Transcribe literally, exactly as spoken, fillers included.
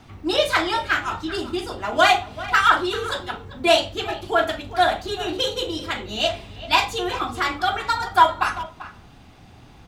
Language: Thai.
นี่ฉันเลือกทางออกที่ดีที่สุดแล้วเว้ยทางออกที่ดีที่สุดกับเด็กที่มันควรจะไปเกิดที่ดีที่ดีขนาดนี้และชีวิตของฉันก็ไม่ต้องมาจมปัก